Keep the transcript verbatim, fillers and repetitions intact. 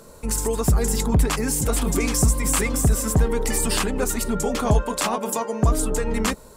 Bro, das einzig Gute ist, dass du wenigstens nicht singst. Es ist denn wirklich so schlimm, dass ich nur Bunker-Output habe? Warum machst du denn die mit?